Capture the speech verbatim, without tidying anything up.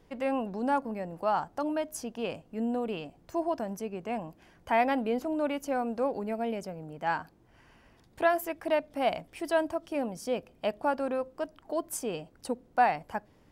등 문화공연과 떡매치기, 윷놀이, 투호 던지기 등 다양한 민속놀이 체험도 운영할 예정입니다. 프랑스 크레페, 퓨전 터키 음식, 에콰도르 끝꼬치, 족발, 닭